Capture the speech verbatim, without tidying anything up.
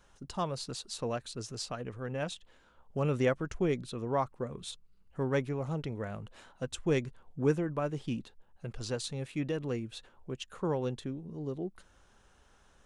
The Thomisus selects as the site of her nest one of the upper twigs of the rock rose, her regular hunting ground, a twig withered by the heat and possessing a few dead leaves which curl into a little